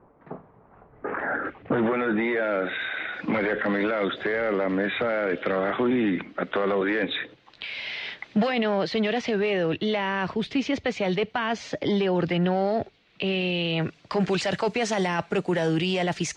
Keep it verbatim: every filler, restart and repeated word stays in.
Muy buenos días, María Camila, a usted, a la mesa de trabajo y a toda la audiencia. Bueno, señora Acevedo, la Justicia Especial de Paz le ordenó eh, compulsar copias a la Procuraduría, a la Fiscalía.